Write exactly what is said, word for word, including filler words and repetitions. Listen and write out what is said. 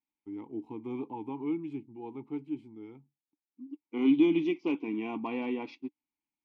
Ya o kadar adam ölmeyecek mi? Bu adam kaç yaşında ya? Öldü ölecek zaten ya. Bayağı yaşlı.